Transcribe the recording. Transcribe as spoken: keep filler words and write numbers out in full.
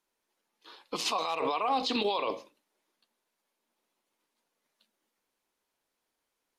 Ffeɣ ɣer berra ad timɣureḍ.